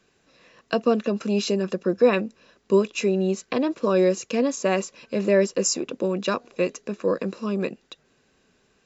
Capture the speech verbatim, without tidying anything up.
Upon completion of the programme, both trainees and employers can assess if there is a suitable job fit before employment.